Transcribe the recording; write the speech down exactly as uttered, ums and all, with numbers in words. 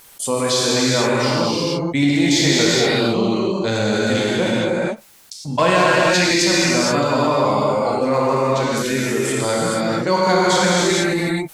Sonra işte rengi almış. Bildiğin şeyler oldu e, dilimde. Bayağı önce geçen planlar falan var. Onları anlatınca biz de görüyoruz. Ve o karmaşa